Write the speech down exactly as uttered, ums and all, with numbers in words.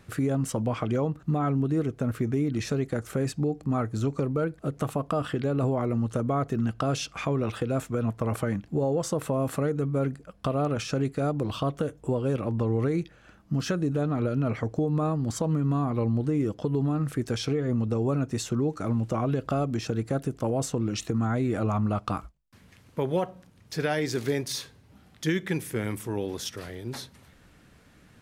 في صباح اليوم مع المدير التنفيذي لشركة فيسبوك مارك زوكربيرغ، اتفقا خلاله على متابعة النقاش حول الخلاف بين الطرفين. ووصف فرايدنبرغ قرار الشركة بالخاطئ وغير الضروري، مشددا على أن الحكومة مصممة على المضي قدما في تشريع مدونة السلوك المتعلقة بشركات التواصل الاجتماعي العملاقة. But what today's events do confirm for all Australians